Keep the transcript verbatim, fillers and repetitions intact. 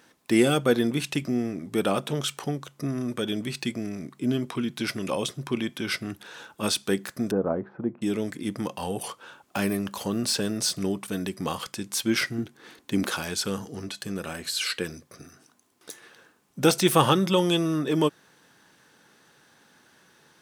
der bei den wichtigen Beratungspunkten, bei den wichtigen innenpolitischen und außenpolitischen Aspekten der Reichsregierung eben auch einen Konsens notwendig machte zwischen dem Kaiser und den Reichsständen. Dass die Verhandlungen immer